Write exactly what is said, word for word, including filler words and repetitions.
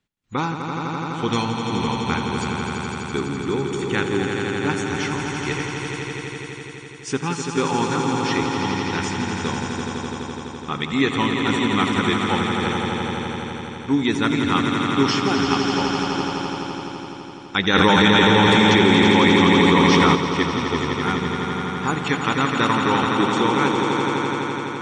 بعد خدا او را برگزید، به او لطف کرد و دستش را گرفت. سپس به آدم و شیطان دستور داد: همگیتان از این مرتبه پایین بروید. روی زمین هم دشمن هم خواهد بود. اگر راه نجاتی جلوی پایتان گذاشتم که می‌گذارم، هر که قدم در آن راه بگذارد